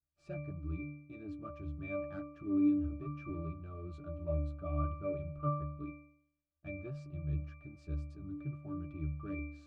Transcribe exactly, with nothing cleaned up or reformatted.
Secondly, inasmuch as man actually and habitually knows and loves God, though imperfectly, and this image consists in the conformity of grace.